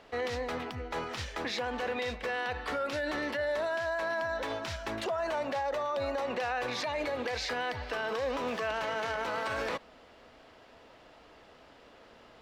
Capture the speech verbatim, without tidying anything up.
Жандармен пәк көңілді, тойлаңдар, ойнаңдар, жайнаңдар, шаттаныңдар.